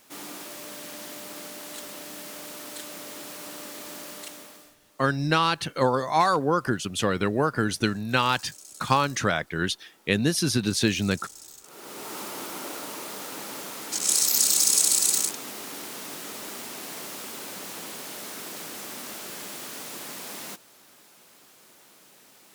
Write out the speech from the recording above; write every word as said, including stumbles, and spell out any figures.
are not, or are workers, I'm sorry, they're workers, they're not contractors. And this is a decision that